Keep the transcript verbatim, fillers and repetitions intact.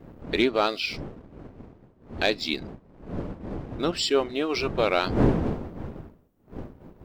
Реванш. один. Ну все, мне уже пора.